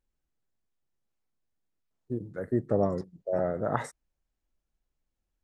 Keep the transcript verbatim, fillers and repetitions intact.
اكيد اكيد طبعا. ده ده احسن.